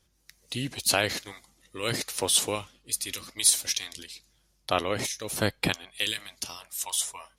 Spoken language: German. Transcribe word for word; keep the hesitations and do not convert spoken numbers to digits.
Die Bezeichnung Leuchtphosphor ist jedoch missverständlich, da Leuchtstoffe keinen elementaren Phosphor